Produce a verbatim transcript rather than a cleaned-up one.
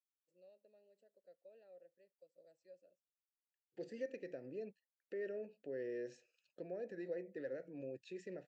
no toman mucha Coca-Cola o refrescos o gaseosas. Pues fíjate que también, pero pues, como te digo, hay de verdad muchísima